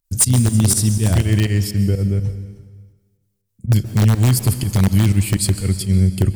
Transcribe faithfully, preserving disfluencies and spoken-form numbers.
Картинами себя. Галерея себя, да. У него выставки, там движущиеся картины.